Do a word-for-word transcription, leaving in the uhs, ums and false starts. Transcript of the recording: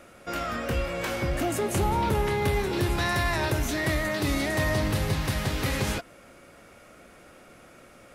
Cause it's all that really matters in the end.